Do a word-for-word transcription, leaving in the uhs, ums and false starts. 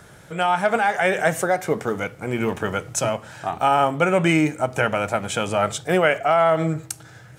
No, I haven't. I, I forgot to approve it. I need to approve it. So, oh. um, but it'll be up there by the time the show's on. Anyway, um,